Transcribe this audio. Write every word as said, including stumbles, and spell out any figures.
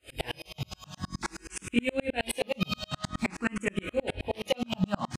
비디오에 발색은 객관적이고 공정하며